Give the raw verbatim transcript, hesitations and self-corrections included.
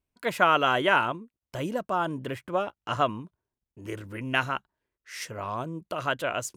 पाकशालायां तैलपान् दृष्ट्वा अहं निर्विण्णः, श्रान्तः च अस्मि।